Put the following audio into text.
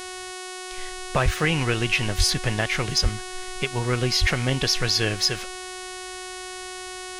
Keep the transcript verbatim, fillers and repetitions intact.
By freeing religion of supernaturalism, it will release tremendous reserves of